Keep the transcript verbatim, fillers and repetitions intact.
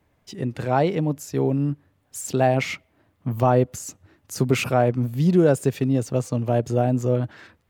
in drei Emotionen slash Vibes zu beschreiben, wie du das definierst, was so ein Vibe sein soll.